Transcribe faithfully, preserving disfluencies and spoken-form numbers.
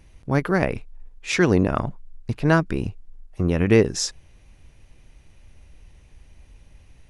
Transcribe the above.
Why gray? Surely no. It cannot be. And yet it is.